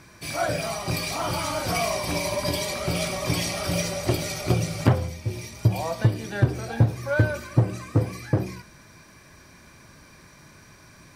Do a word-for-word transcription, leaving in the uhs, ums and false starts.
Oh, thank you there, Southern Express.